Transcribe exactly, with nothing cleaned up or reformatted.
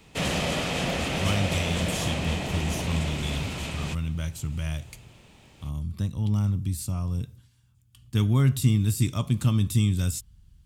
Run game should be pretty strong again. Our running backs are back. Um, I think O-line will be solid. There were teams, let's see, up-and-coming teams that's